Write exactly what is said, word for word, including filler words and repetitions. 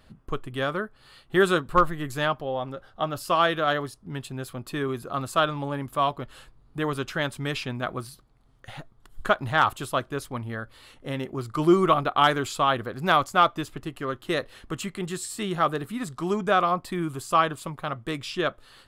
put together. Here's a perfect example. On the on the side, I always mention this one too, is on the side of the Millennium Falcon, there was a transmission that was cut in half, just like this one here, and it was glued onto either side of it. Now, it's not this particular kit, but you can just see how that if you just glued that onto the side of some kind of big ship,